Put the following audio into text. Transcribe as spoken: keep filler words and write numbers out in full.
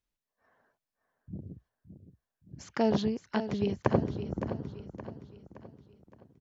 Скажи ответ.